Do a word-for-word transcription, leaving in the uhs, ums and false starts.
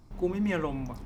กูไม่มีอารมณ์ว่ะ